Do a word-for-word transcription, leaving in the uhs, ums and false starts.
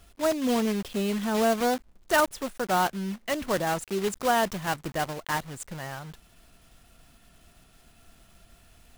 When morning came, however, doubts were forgotten, and Twardowski was glad to have the devil at his command.